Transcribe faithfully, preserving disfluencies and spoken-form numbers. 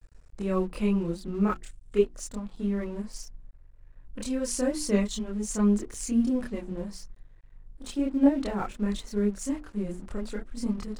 The old king was much vexed on hearing this, but he was so certain of his son's exceeding cleverness that he had no doubt matters were exactly as the prince represented.